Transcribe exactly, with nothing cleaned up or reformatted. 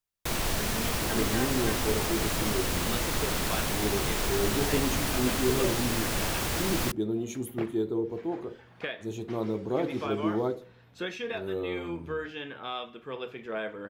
Alumínio, если вы чувствуете аллергию, но не чувствуете этого потока, значит надо брать и пробивать. So I should have the new version of the Prolific driver.